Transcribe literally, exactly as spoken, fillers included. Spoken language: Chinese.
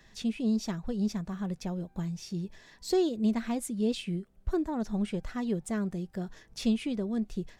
情绪影响会影响到他的交友关系。所以你的孩子也许碰到了同学他有这样的一个情绪的问题，